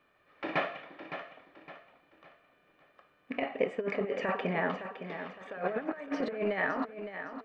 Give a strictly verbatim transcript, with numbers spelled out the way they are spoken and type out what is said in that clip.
Yeah, it's a little bit tacky now. So what I'm going to do now